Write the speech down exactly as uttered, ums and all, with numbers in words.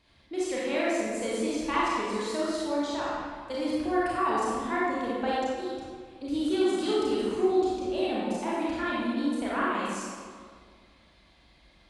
Mister Harrison says his pastures are so scorched up that his poor cows can hardly get a bite to eat, and he feels guilty of cruelty to animals every time he meets their eyes.